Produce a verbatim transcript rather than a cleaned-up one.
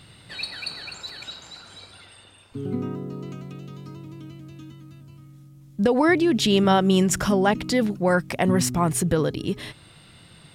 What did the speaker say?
The word Ujima means collective work and responsibility.